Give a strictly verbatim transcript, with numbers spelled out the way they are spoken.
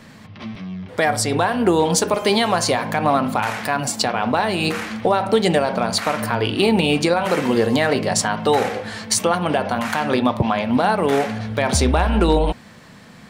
Persib Bandung sepertinya masih akan memanfaatkan secara baik waktu jendela transfer kali ini jelang bergulirnya Liga satu. Setelah mendatangkan lima pemain baru, Persib Bandung